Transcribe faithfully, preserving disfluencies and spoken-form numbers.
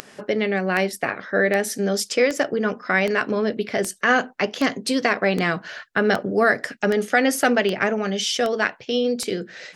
in our lives that hurt us, and those tears that we don't cry in that moment because uh, I can't do that right now. I'm at work. I'm in front of somebody I don't want to show that pain to.